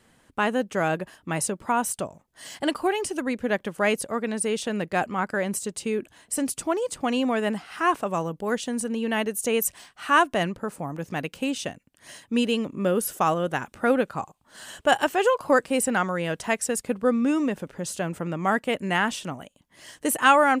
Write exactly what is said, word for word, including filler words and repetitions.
by the drug misoprostol. And according to the reproductive rights organization, the Guttmacher Institute, since twenty twenty, more than half of all abortions in the United States have been performed with medication, meaning most follow that protocol. But a federal court case in Amarillo, Texas, could remove mifepristone from the market nationally. This Hour on